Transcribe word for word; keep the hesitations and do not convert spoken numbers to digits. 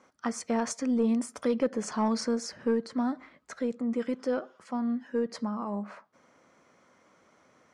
Als erste Lehnsträger des Hauses Hoethmar treten die Ritter von Hoethmar auf.